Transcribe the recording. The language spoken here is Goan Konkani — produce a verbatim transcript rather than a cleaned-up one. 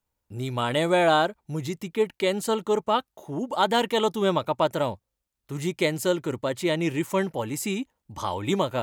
निमाण्या वेळार म्हजी तिकेट कॅन्सल करपाक खूब आदार केलो तुवें म्हाका, पात्रांव. तुजी कॅन्सल करपाची आनी रिफंड पॉलिसी भावली म्हाका.